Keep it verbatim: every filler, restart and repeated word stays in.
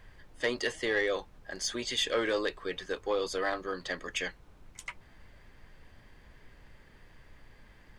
Faint ethereal and sweetish odor liquid that boils around room temperature.